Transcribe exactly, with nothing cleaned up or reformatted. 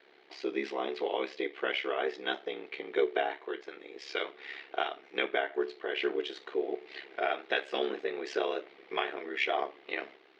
So these lines will always stay pressurized. Nothing can go backwards in these. So um, no backwards pressure, which is cool. Um, that's the only thing we sell at my homebrew shop. You know,